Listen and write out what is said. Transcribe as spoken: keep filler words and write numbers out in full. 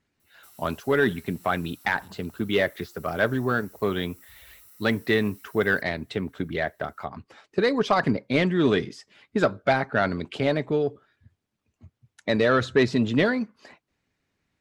On Twitter, you can find me at Tim Kubiak just about everywhere, including LinkedIn, Twitter, and tim kubiak dot com. Today, we're talking to Andrew Lees. He's a background in mechanical and aerospace engineering,